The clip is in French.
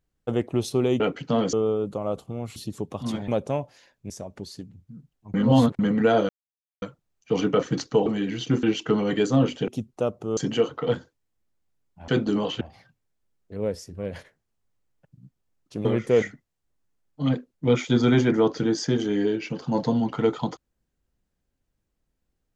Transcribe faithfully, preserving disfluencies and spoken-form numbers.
avec le soleil Ah, putain, euh, dans la tronche, s'il faut partir le ouais. matin, mais c'est impossible. Même, Encore moi, même là, euh, genre j'ai pas fait de sport, mais juste le fait jusqu'au magasin, j'étais là, qui te tape. euh, c'est dur quoi. Le ah, fait de marcher. Et ouais, c'est vrai. Tu Ouais, m'étonnes. je, ouais. Bah, je suis désolé, je vais devoir te laisser, j'ai- je suis en train d'entendre mon coloc rentrer.